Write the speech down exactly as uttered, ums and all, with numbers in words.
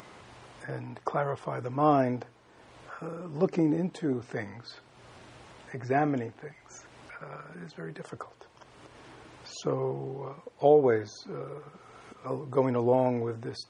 and clarify the mind, uh, looking into things, examining things, uh, is very difficult. So uh, always uh, going along with this